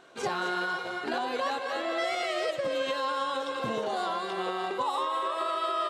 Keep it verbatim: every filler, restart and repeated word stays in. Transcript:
Cha lời đất lý thiên thường bỏ